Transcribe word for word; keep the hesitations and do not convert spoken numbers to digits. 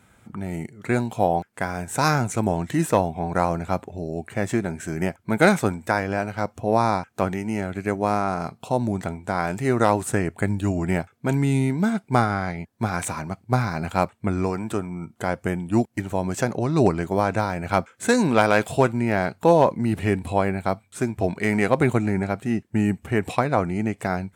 ในเรื่องของการสร้างสมองที่สองของเรานะครับโอ้โหแค่ชื่อหนังสือเนี่ยมันก็น่าสนใจแล้วนะครับเพราะว่าตอนนี้เนี่ยเรียกได้ว่าข้อมูลต่างๆที่เราเสพกันอยู่เนี่ยมันมีมากมายมหาศาลมากๆนะครับมันล้นจนกลายเป็นยุค information overload เลยก็ว่าได้นะครับซึ่งหลายๆคนเนี่ยก็มีเพนพอยต์นะครับซึ่งผมเองเนี่ยก็เป็นคนหนึ่งนะครับที่มีเพนพอยต์เหล่านี้ในการ